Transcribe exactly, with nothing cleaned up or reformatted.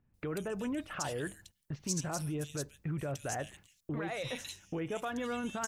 Go to bed when you're tired. This seems obvious, but who does that? Wake, right. Wake up on your own time